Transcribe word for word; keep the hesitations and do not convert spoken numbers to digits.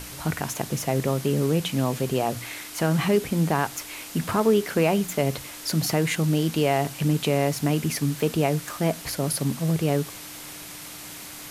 podcast episode or the original video. So I'm hoping that you probably created some social media images, maybe some video clips or some audio